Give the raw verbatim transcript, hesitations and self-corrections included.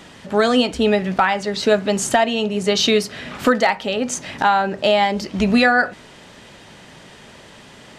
Brilliant team of advisors who have been studying these issues for decades, um, and the, we are